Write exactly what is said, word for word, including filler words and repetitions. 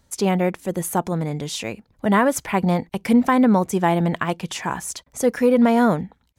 standard for the supplement industry. When I was pregnant, I couldn't find a multivitamin I could trust, so I created my own.